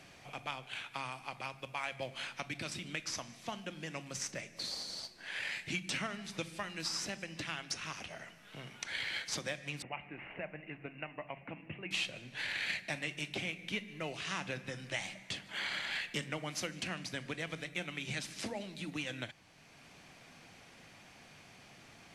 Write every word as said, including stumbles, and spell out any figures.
about, uh, about the Bible uh, because he makes some fundamental mistakes. He turns the furnace seven times hotter. So that means, watch this, seven is the number of completion, and it, it can't get no hotter than that. In no uncertain terms, then whatever the enemy has thrown you in,